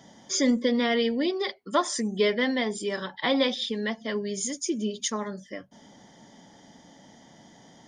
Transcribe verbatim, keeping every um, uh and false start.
Ass n tnariwin d aṣeggad amaziɣ ala kemm a tawizet i d-yeččuren tiṭ.